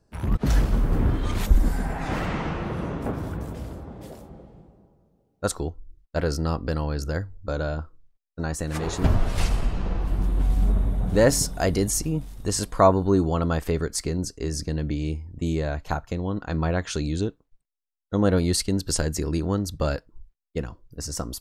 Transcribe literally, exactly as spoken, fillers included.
That's cool. That has not been always there, but uh, a nice animation. This, I did see. This is probably one of my favorite skins, is going to be the uh, Kapkan one. I might actually use it. Normally I don't use skins besides the elite ones, but, you know, this is something special.